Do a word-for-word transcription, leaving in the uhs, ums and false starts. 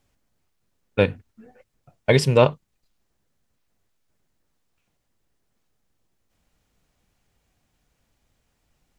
네, 알겠습니다.